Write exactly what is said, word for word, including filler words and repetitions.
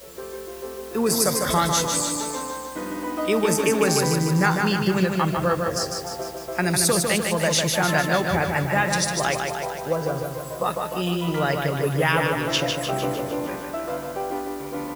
It was subconscious. It was, it was not me doing it on purpose. And I'm so thankful that she found that notepad, and that just like was a fucking like a reality check.